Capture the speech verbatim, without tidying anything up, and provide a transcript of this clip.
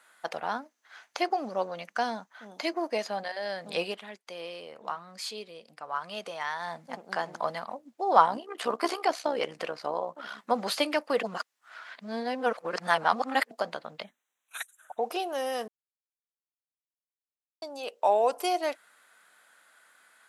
하더라. 태국 물어보니까 응. 태국에서는 응. 얘기를 할 때 왕실이 그러니까 왕에 대한 응, 약간 응, 응. 언어가 "어 뭐 왕이면 저렇게 생겼어." 예를 들어서 뭐 못생겼고 이러면 막 간다던데. 거기는 어디를